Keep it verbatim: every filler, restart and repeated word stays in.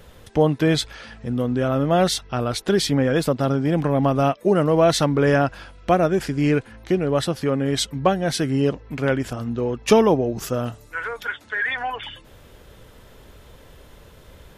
Pontes, en donde además a las tres y media de esta tarde tienen programada una nueva asamblea para decidir qué nuevas acciones van a seguir realizando. Cholo Bouza. Nosotros pedimos